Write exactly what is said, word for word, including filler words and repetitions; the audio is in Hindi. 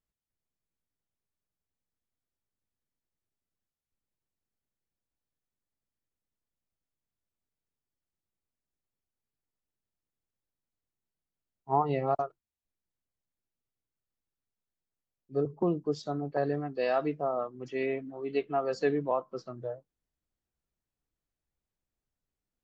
हाँ यार, बिल्कुल कुछ समय पहले मैं गया भी था। मुझे मूवी देखना वैसे भी बहुत पसंद है।